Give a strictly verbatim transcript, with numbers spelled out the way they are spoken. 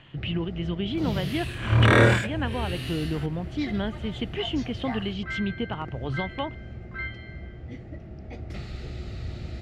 Depuis des origines, on va dire, ça n'a rien à voir avec le, le romantisme, hein. C'est plus une question de légitimité par rapport aux enfants.